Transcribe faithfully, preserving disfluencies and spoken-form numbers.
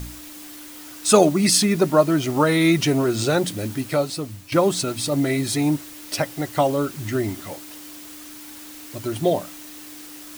So we see the brothers' rage and resentment because of Joseph's amazing Technicolor Dreamcoat. But there's more.